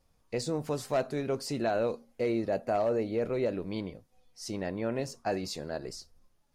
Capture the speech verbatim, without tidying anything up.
Es un fosfato hidroxilado e hidratado de hierro y aluminio, sin aniones adicionales.